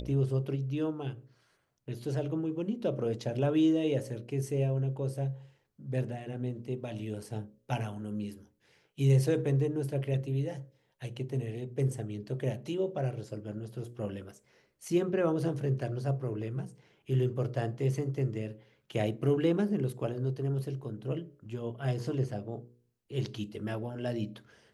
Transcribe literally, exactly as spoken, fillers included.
activos, otro idioma. Esto es algo muy bonito, aprovechar la vida y hacer que sea una cosa verdaderamente valiosa para uno mismo. Y de eso depende nuestra creatividad. Hay que tener el pensamiento creativo para resolver nuestros problemas. Siempre vamos a enfrentarnos a problemas y lo importante es entender que hay problemas en los cuales no tenemos el control. Yo a eso les hago el quite, me hago a un ladito.